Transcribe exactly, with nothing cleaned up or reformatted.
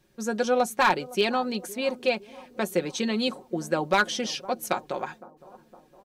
zadržala stari cjenovnik svirke, pa se većina njih uzda u bakšiš od svatova.